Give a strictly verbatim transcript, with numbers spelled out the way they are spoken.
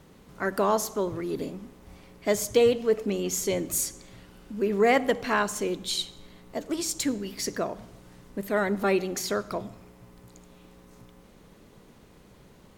Our gospel reading has stayed with me since we read the passage at least two weeks ago with our inviting circle.